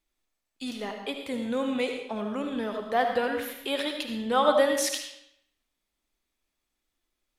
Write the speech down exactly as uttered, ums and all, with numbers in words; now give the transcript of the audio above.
Il a été nommé en l'honneur d'Adolf Erik Nordenskiöld.